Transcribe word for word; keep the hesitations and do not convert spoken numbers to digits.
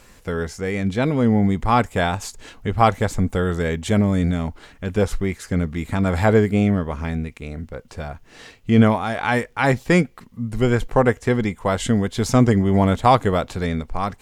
Thursday, and generally when we podcast, we podcast on Thursday. I generally know that this week's going to be kind of ahead of the game or behind the game, but uh, you know, I, I, I think with this productivity question, which is something we want to talk about today in the podcast,